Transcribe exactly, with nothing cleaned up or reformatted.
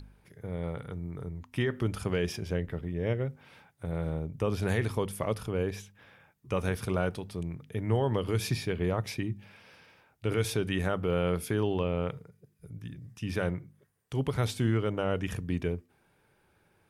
uh, een, een keerpunt geweest in zijn carrière. Uh, dat is een hele grote fout geweest. Dat heeft geleid tot een enorme Russische reactie. De Russen die hebben veel, uh, die, die zijn troepen gaan sturen naar die gebieden.